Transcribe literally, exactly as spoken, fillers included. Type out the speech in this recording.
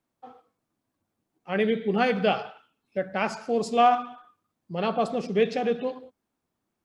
आणि मी पुन्हा एकदा या टास्क फोर्सला मनापासून शुभेच्छा देतो.